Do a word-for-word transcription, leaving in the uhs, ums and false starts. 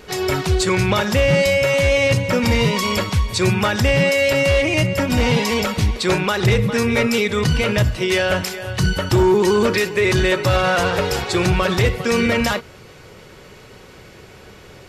चुम्मा ले तुम्हें चुम्मा ले तुम्हें चुम्मा ले तुम्हें नीरू के नथिया दूर दिल बा चुम्मा ले तुम्हें ना